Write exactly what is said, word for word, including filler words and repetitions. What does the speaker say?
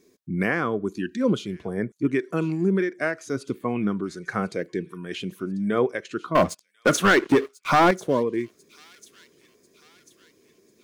Now, with your Deal Machine plan, you'll get unlimited access to phone numbers and contact information for no extra cost. That's right, get high quality,